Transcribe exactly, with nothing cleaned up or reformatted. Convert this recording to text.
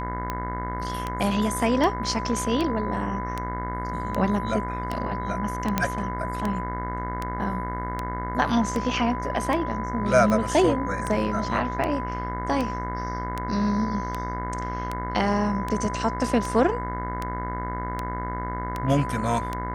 آه، هي سايلة بشكل سايل ولا ولا لا بتت ولا لا ماسكة أكل نفسها؟ أكل طيب. اه لا، ما اصل في حاجات بتبقى سايلة مثلا زي لا لا مش الملوخية، شوربة يعني، زي لا مش لا عارفة ايه. طيب. مم. آه بتتحط في الفرن؟ ممكن اه